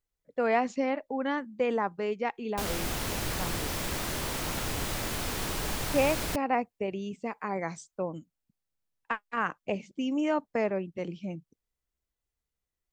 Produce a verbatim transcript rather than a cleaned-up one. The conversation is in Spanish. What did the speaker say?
Te voy a hacer una de La Bella y la Bestia también. ¿Qué caracteriza a Gastón? A. Es tímido pero inteligente.